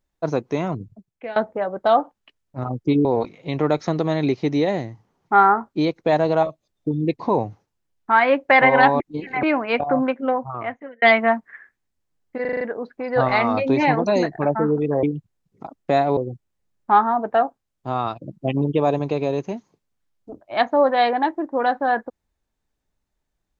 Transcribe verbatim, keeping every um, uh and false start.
कर सकते हैं हम। क्या क्या बताओ। हाँ, कि वो इंट्रोडक्शन तो मैंने लिख ही दिया है। हाँ एक पैराग्राफ तुम लिखो। हाँ, एक पैराग्राफ और लिख के मैं एक, भी हूँ, एक तुम लिख लो, हाँ ऐसे हो जाएगा। फिर उसकी जो हाँ, तो एंडिंग है इसमें पता है उसमें। थोड़ा सा हाँ वो भी रहेगी। पै- वो, हाँ हाँ बताओ। हाँ, एंडिंग के बारे में क्या कह रहे थे? ऐसा हो जाएगा ना, फिर थोड़ा सा तो